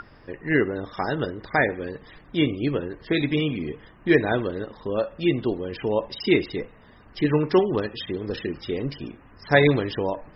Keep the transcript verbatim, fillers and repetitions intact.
日文、韩文、泰文、印尼文、菲律宾语、越南文和印度文说谢谢，其中中文使用的是简体。蔡英文说，